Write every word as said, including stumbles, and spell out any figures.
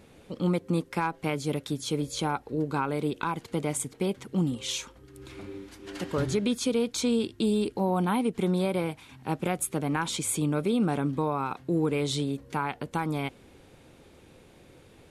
umetnika Peđe Rakićevića u galeriji Art pedeset pet u Nišu. Takođe, bit će reči i o najavi premijere predstave Naši sinovi Maramboa u režiji Tanje